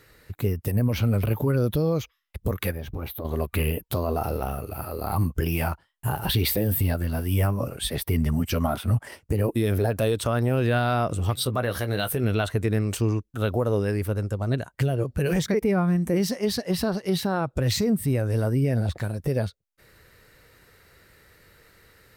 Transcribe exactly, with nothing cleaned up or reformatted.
que tenemos en el recuerdo todos, porque después todo lo que toda la, la, la, la amplia asistencia de la D I A se extiende mucho más, ¿no? Pero y en treinta y ocho años ya son varias generaciones las que tienen su recuerdo de diferente manera. Claro, pero es que efectivamente es, es, esa, esa presencia de la D I A en las carreteras